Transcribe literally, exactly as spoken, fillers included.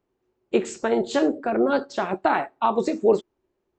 expansion करना चाहता है, आप उसे फोर्स